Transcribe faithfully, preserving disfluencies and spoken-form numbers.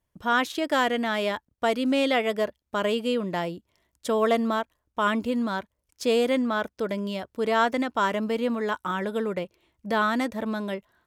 ഭാഷ്യകാരനായ പരിമേലഴഗർ പറയുകയുണ്ടായി, ചോളന്മാർ, പാണ്ഡ്യന്മാർ, ചേരന്മാർ തുടങ്ങിയ പുരാതന പാരമ്പര്യമുള്ള ആളുകളുടെ ദാനധർമ്മങ്ങൾ